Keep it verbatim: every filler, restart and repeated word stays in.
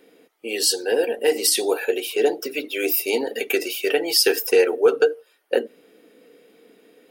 Yezmer ad isewḥel kra n tvidyutin akked kra n yisebtar web ad